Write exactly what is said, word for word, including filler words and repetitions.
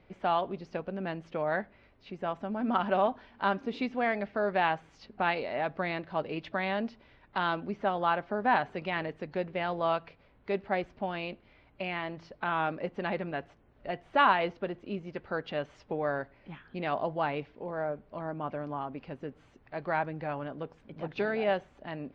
Salt. We just opened the men's store. She's also my model. Um, so she's wearing a fur vest by a brand called H Brand. Um, we sell a lot of fur vests. Again, it's a good veil look, good price point, and um, it's an item that's it's sized, but it's easy to purchase for yeah. you know, a wife or a or a mother-in-law, because it's a grab and go, and it looks it luxurious and